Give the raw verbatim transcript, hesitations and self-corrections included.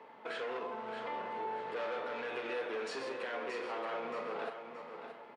शोर ज्यादा करने के लिए एनसीसी कैंप के हालात में